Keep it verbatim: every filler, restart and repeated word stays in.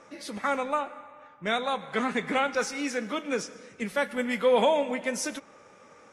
Subhanallah. May Allah grant, grant us ease and goodness. In fact, when we go home, we can sit